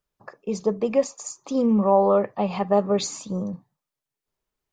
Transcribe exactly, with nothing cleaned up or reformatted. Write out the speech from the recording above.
Is the biggest steamroller I have ever seen.